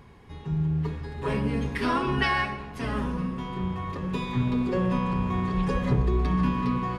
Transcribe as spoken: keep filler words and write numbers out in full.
When you come back down.